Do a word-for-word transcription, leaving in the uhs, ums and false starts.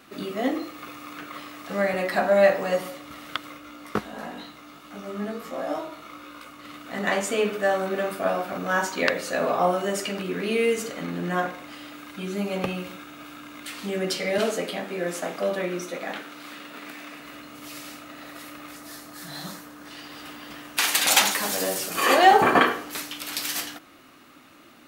even. And we're going to cover it with uh, aluminum foil. And I saved the aluminum foil from last year, so all of this can be reused, and I'm not using any new materials that can't be recycled or used again. I'll cover this with foil.